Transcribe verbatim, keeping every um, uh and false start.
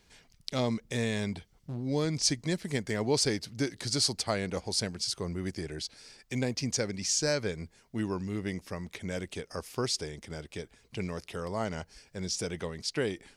Um, and one significant thing I will say, because this will tie into whole San Francisco and movie theaters, in nineteen seventy-seven, we were moving from Connecticut, our first day in Connecticut, to North Carolina. And instead of going straight,